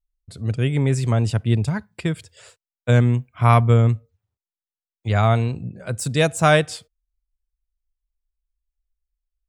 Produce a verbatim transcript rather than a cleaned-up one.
mit regelmäßig meine ich, ich habe jeden Tag gekifft, ähm, habe ja zu der Zeit